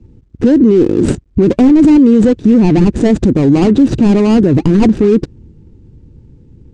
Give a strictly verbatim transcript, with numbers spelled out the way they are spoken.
Good news! With Amazon Music, you have access to the largest catalog of ad-free